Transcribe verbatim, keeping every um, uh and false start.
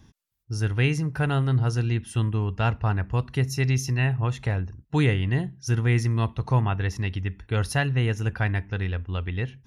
Zırvaizm kanalının hazırlayıp sunduğu Darphane Podcast serisine hoş geldin. Bu yayını zırvaizm nokta com adresine gidip görsel ve yazılı kaynaklarıyla bulabilir,